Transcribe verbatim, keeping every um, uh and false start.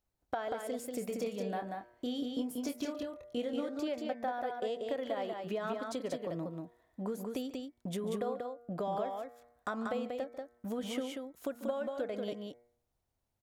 പാലസിൽ സ്ഥിതി ചെയ്യുന്ന ഈ ഇൻസ്റ്റിറ്റ്യൂട്ട് ഇരുന്നൂറ്റി എൺപത്തി ആറ് ഏക്കറിലായി വ്യാപിച്ചു കിടക്കുന്നു. ഗുസ്തി, ജൂഡോ, ഗോൾഫ്, അമ്പെയ്ത്ത്, വുഷു, ഫുട്ബോൾ തുടങ്ങി